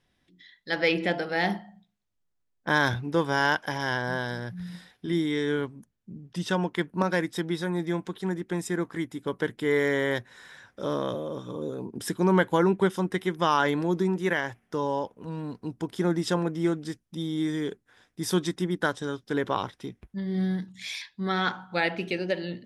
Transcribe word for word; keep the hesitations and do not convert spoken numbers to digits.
La verità dov'è? Eh, dov'è? Eh, lì, eh, diciamo che magari c'è bisogno di un pochino di pensiero critico perché eh, secondo me qualunque fonte che vai, in modo indiretto, un, un pochino diciamo di, ogget- di, di soggettività c'è da tutte le parti. Mm, ma guarda, ti chiedo del-